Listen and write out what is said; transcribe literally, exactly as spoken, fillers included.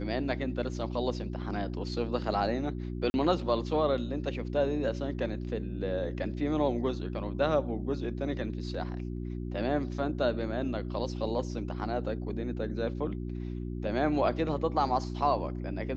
بما انك انت لسه مخلص امتحانات والصيف دخل علينا. بالمناسبة الصور اللي انت شفتها دي, دي اصلا كانت في ال... كان في منهم جزء كانوا في دهب والجزء التاني كان في الساحل. تمام. فانت بما انك خلاص خلصت امتحاناتك ودنيتك زي الفل، تمام، واكيد هتطلع مع اصحابك لان اكيد